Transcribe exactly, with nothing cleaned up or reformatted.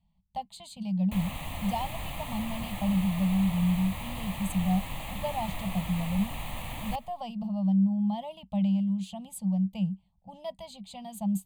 ತಕ್ಷಶಿಲೆಗಳು ಜಾಗತಿಕ ಮನ್ನಣೆ ಪಡೆದಿದ್ದವು ಎಂದು ಉಲ್ಲೇಖಿಸಿದ ಉಪರಾಷ್ಟ್ರಪತಿಯವರು, ಗತವೈಭವವನ್ನು ಮರಳಿ ಪಡೆಯಲು ಶ್ರಮಿಸುವಂತೆ ಉನ್ನತ ಶಿಕ್ಷಣ ಸಂಸ್ಥೆ